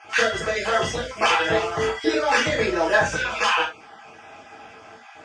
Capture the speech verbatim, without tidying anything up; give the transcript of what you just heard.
Cause they hurt with mine. You don't hear me though, that's hot.